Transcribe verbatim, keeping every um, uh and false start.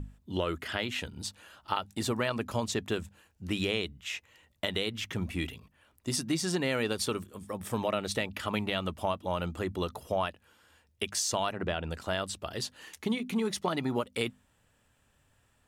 locations uh, is around the concept of the edge and edge computing. This is, this is an area that's sort of, from what I understand, coming down the pipeline and people are quite excited about in the cloud space. Can you can you explain to me what edge